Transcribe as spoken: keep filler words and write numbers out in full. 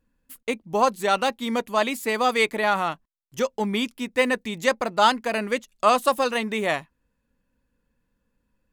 ਇੱਕ ਬਹੁਤ ਜ਼ਿਆਦਾ ਕੀਮਤ ਵਾਲੀ ਸੇਵਾ ਵੇਖ ਰਿਹਾ ਹਾਂ ਜੋ ਉਮੀਦ ਕੀਤੇ ਨਤੀਜੇ ਪ੍ਰਦਾਨ ਕਰਨ ਵਿੱਚ ਅਸਫ਼ਲ ਰਹਿੰਦੀ ਹੈ।